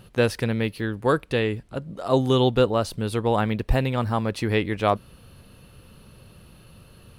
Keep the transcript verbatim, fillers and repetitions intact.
that's going to make your workday a, a little bit less miserable. I mean, depending on how much you hate your job.